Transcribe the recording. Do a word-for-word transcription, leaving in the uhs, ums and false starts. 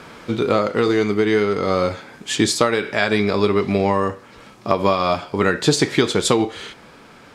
Uh, earlier in the video, uh, she started adding a little bit more of, uh, of an artistic feel to it. So